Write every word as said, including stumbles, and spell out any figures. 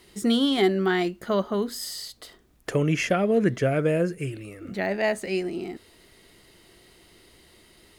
Disney and my co-host Tony Shava, the Jive Ass Alien. Jive Ass Alien.